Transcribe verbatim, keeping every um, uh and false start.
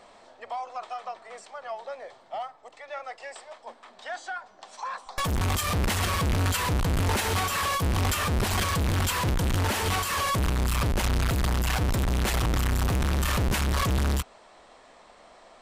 Не бауырлар тағдалып келесің ма, не ауылда не? Өткенде ғана келесің ек қой. Келші! Фас!